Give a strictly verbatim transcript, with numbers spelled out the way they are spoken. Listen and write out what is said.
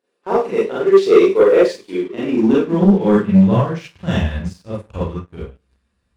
How can it undertake or execute any liberal or enlarged plans of public good?